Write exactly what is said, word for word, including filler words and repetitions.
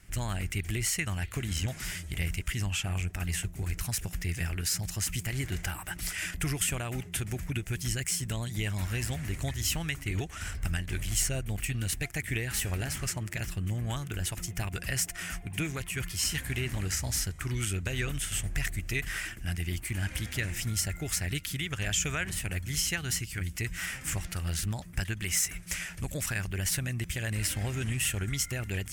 a été blessé dans la collision. Il a été pris en charge par les secours et transporté vers le centre hospitalier de Tarbes. Toujours sur la route, beaucoup de petits accidents hier en raison des conditions météo. Pas mal de glissades, dont une spectaculaire sur l'A soixante-quatre non loin de la sortie Tarbes-Est, où deux voitures qui circulaient dans le sens Toulouse-Bayonne se sont percutées. L'un des véhicules impliqués a fini sa course à l'équilibre et à cheval sur la glissière de sécurité. Fort heureusement, pas de blessés. Nos confrères de la Semaine des Pyrénées sont revenus sur le mystère de la